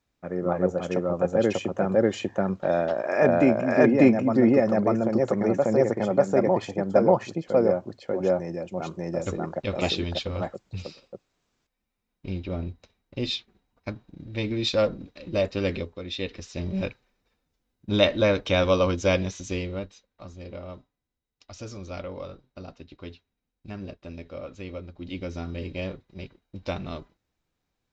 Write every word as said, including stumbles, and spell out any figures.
Várjuk, ez csapatát erősítem. erősítem. Eddig időhiányában nem tudtam részt venni ezeken a beszélgetéseken, de most itt vagyok, úgyhogy most négyes, most négyes. Jobb másik, mint soha. Így van. És hát végül is a lehető legjobbkor is érkeztünk, mert le, le kell valahogy zárni ezt az évet. Azért a, a szezonzáróval láthatjuk, hogy nem lett ennek az évadnak úgy igazán vége, még utána